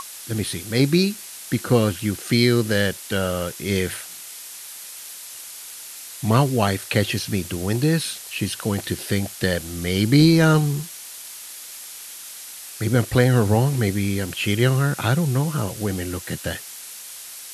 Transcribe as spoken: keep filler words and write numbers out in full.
let me see, maybe because you feel that uh, if my wife catches me doing this, she's going to think that maybe um maybe I'm playing her wrong, maybe I'm cheating on her. I don't know how women look at that.